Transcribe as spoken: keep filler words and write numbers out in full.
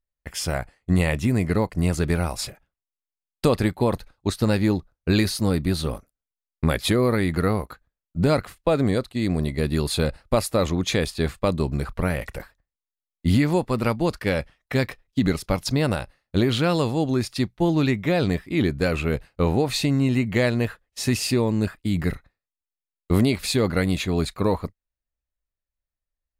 Экса ни один игрок не забирался. Тот рекорд установил лесной бизон. Матерый игрок. Дарк в подметке ему не годился по стажу участия в подобных проектах. Его подработка, как киберспортсмена, лежала в области полулегальных или даже вовсе нелегальных сессионных игр. В них все ограничивалось крохотным